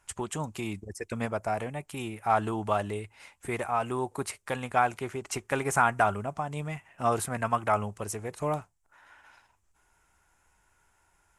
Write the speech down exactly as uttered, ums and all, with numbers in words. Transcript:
पूछूं कि जैसे तुम्हें बता रहे हो ना कि आलू उबाले, फिर आलू को छिक्कल निकाल के फिर छिक्कल के साथ डालूं ना पानी में, और उसमें नमक डालूं ऊपर से फिर थोड़ा।